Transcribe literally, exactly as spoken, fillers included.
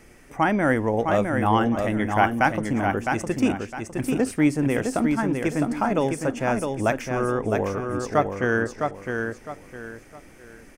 primary role primary of non-tenure track faculty members is to teach, and for this reason they are sometimes given titles such as lecturer or instructor.